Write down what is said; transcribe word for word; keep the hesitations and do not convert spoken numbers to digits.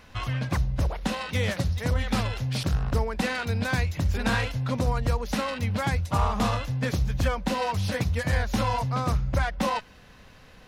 Yeah, here we go. Going down tonight. Tonight. Come on, yo, it's only right. Uh-huh. This the jump off, shake your ass off. Uh, back off.